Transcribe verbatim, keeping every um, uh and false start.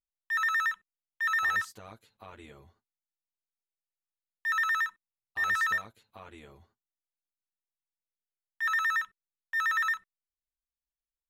iStock Audio. iStock Audio.